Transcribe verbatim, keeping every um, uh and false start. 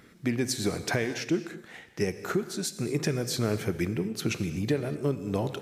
bildet sie so ein Teilstück der kürzesten internationalen Verbindung zwischen den Niederlanden und Nord-